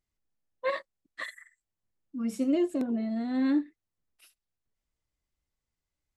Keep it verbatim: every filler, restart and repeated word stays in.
美味しいんですよね。